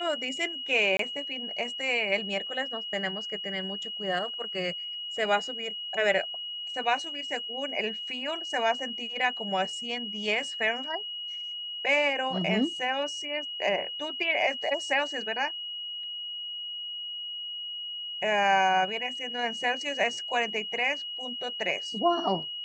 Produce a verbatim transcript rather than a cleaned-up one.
dicen que este fin, este, el miércoles nos tenemos que tener mucho cuidado porque se va a subir, a ver, se va a subir según el feel, se va a sentir a como a ciento diez Fahrenheit, pero en Ujú. Celsius, eh, tú tienes, es, es Celsius, ¿verdad? Ah, viene siendo en Celsius, es cuarenta y tres punto tres. Wow.